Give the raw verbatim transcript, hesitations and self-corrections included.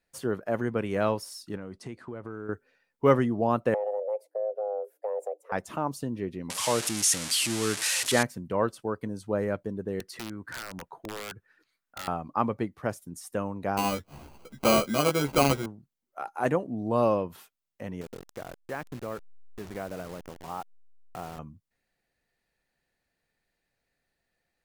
of everybody else. You know, take whoever whoever you want there. Ty Thompson, J J McCarthy, Sam Stewart, Jackson Dart's working his way up into there too. Kyle McCord. Um, I'm a big Preston Stone guy. Uh, none of those guys. I don't love any of those guys. Jackson Dart is a guy that I like a lot. Um,